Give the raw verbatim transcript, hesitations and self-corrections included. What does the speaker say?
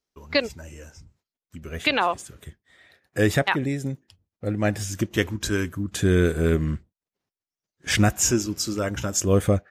Und Gen- nachher die Berechnung genau. ist. Okay. Äh, ich habe ja. gelesen, weil du meintest, es gibt ja gute, gute ähm, Schnatze sozusagen, Schnatzläufer,